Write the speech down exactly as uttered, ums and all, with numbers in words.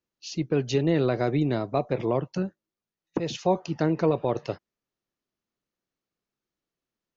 Si pel gener la gavina va per l'horta, fes foc i tanca la porta.